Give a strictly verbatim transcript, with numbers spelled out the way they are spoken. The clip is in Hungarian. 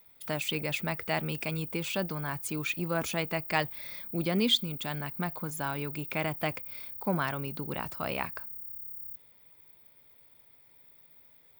mesterséges megtermékenyítésre donációs ivarsejtekkel, ugyanis nincsenek meg hozzá a jogi keretek. Komáromi Dórát hallják.